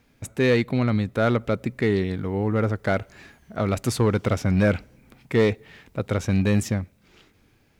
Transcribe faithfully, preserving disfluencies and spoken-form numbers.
Hablaste ahí como la mitad de la plática y lo voy a volver a sacar. Hablaste sobre trascender, que la trascendencia.